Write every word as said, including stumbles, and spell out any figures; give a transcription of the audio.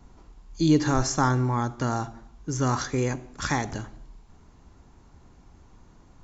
伊特萨摩的The Head